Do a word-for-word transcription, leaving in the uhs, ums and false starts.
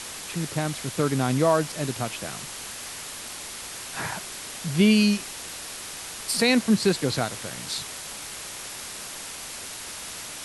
two attempts for thirty-nine yards and a touchdown. The San Francisco side of things.